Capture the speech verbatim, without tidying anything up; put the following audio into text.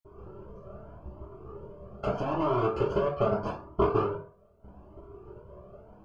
Que tiene, que sea corta.